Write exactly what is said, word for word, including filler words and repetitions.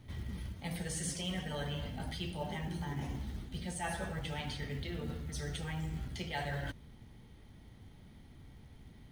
and for the sustainability of people and planet, because that's what we're joined here to do, is we're joined together